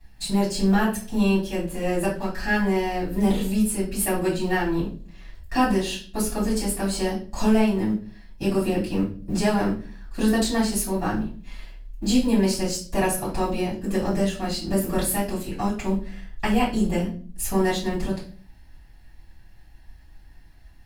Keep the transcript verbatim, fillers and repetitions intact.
śmierci matki, kiedy zapłakany w nerwicy pisał godzinami. Kadysz Poskowycie stał się kolejnym jego wielkim dziełem, który zaczyna się słowami. Dziwnie myśleć teraz o tobie, gdy odeszłaś bez gorsetów i oczu, a ja idę słonecznym trot...